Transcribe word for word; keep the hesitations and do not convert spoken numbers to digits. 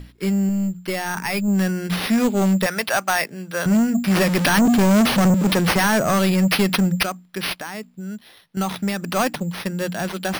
in der eigenen Führung der Mitarbeitenden dieser Gedanke von potenzialorientiertem Job gestalten noch mehr Bedeutung findet. Also dass